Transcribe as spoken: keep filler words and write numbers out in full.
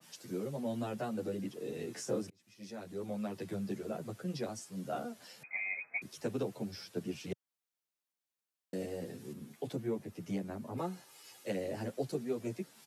araştırıyorum ama onlardan da böyle bir e, kısa özgeçmiş rica ediyorum. Onlar da gönderiyorlar. Bakınca aslında e, kitabı da okumuş da bir e, otobiyografi diyemem ama e, hani otobiyografik